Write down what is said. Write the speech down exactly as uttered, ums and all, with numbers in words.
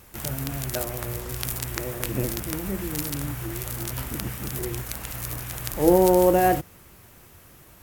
Ô